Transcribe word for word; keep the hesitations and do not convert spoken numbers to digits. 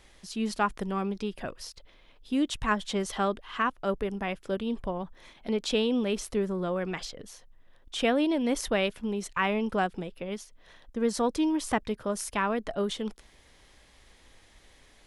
used off the Normandy coast. Huge pouches held half open by a floating pole and a chain laced through the lower meshes. Trailing in this way from these iron glove makers, the resulting receptacles scoured the ocean